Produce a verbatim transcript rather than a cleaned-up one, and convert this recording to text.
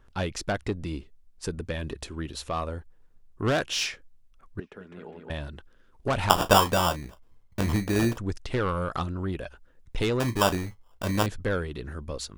"I expected thee," said the bandit to Rita's father. "Wretch," returned the old man, "what hast thou done?" And he gazed with terror on Rita, pale and bloody, a knife buried in her bosom.